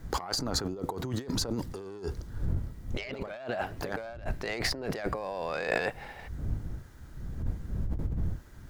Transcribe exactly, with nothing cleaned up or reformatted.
pressen og så videre. Går du hjem sådan? Øh, ja, det gør jeg da. Det ja. gør jeg da. Det er ikke sådan, at jeg går... Øh,